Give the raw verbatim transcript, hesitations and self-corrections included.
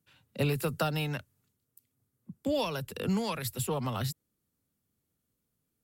Eli tota niin, puolet nuorista suomalaisista